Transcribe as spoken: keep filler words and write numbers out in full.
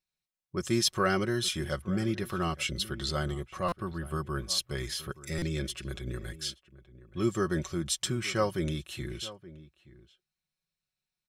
With these parameters, you have many different options for designing a proper reverberant space for any instrument in your mix. Blueverb includes two shelving E Qs.